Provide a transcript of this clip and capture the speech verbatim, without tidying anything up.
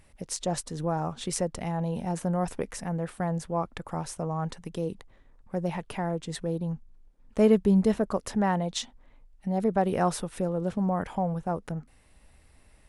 "It's just as well," she said to Annie as the Northwicks and their friends walked across the lawn to the gate, where they had carriages waiting. "They'd have been difficult to manage, and everybody else will feel a little more at home without them."